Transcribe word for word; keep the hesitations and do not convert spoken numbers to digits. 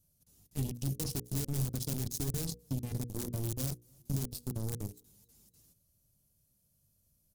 El equipo sufrió numerosas lesiones y la irregularidad de los jugadores.